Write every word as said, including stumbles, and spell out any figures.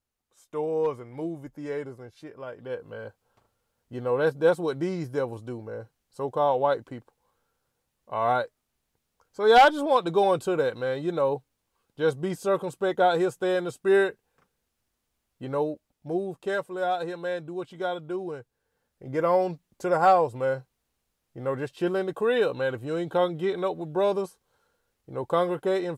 stores and movie theaters and shit like that, man. You know, that's that's what these devils do, man. So-called white people. All right. So, yeah, I just wanted to go into that, man. You know, just be circumspect out here, stay in the spirit. You know, move carefully out here, man. Do what you got to do and, and get on to the house, man. You know, just chill in the crib, man. If you ain't getting up with brothers, you know, congregating